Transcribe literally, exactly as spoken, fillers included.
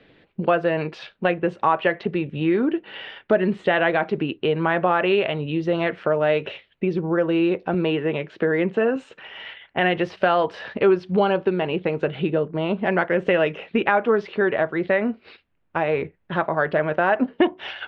wasn't like this object to be viewed, but instead I got to be in my body and using it for like these really amazing experiences. And I just felt it was one of the many things that healed me. I'm not going to say like the outdoors cured everything. I have a hard time with that,